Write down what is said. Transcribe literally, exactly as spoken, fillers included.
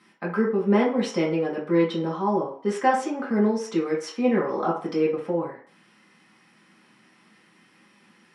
A group of men were standing on the bridge in the hollow, discussing Colonel Stewart's funeral of the day before.